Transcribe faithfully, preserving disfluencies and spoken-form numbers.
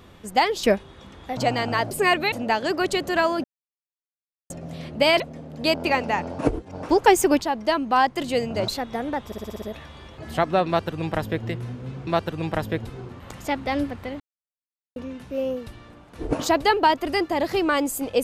Bizden-şu. Жана натсыңарбы? Тындагы көчө тууралуу дер кеттик анда. Бул кайсы көчө? Шабдан Батыр жөнүндө. Шабдан Батыр. Шабдан Батырдын проспекти. Батырдын проспекти. Шабдан Батыр. Шабдан Батырдын тарыхый маанисин